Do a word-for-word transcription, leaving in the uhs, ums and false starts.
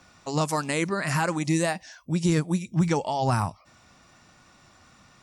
love our neighbor. And how do we do that? We give, we, we go all out.